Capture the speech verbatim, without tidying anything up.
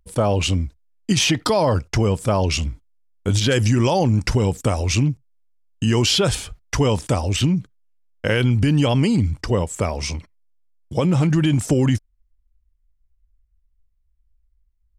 thousand. Issachar, twelve thousand. Zebulun, twelve thousand. Yosef, twelve thousand. And Benjamin, twelve thousand. one hundred forty